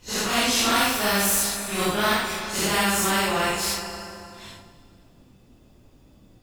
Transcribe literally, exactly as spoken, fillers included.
To quench my thirst, your black to dance my white.